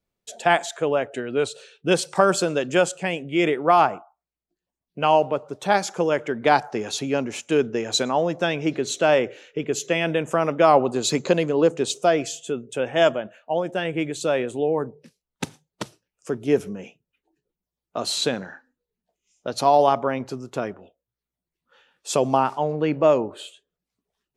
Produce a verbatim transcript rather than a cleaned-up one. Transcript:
tax collector, this, this person that just can't get it right. No, but the tax collector got this. He understood this. And the only thing he could stay, he could stand in front of God with this. He couldn't even lift his face to, to heaven. Only thing he could say is, Lord, forgive me, a sinner. That's all I bring to the table. So my only boast